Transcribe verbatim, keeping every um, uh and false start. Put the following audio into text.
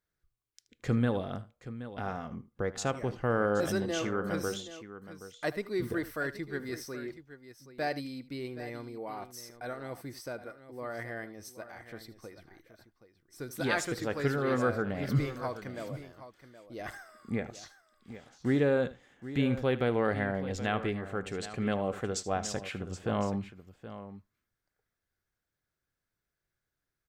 Camilla, Camilla um, breaks up yeah. with her, and then no, she remembers. She remembers. I think we've yeah. referred to previously, previously Betty being Betty Naomi Watts. Being Naomi I don't know if we've said that Laura Herring is the actress who plays Rita. So it's the yes, actress who I plays couldn't Rita remember her name. Who's being called Camilla. Yeah. Yes. Yes. Rita, being played by Laura Herring, is now being referred to as Camilla for this last section of the film.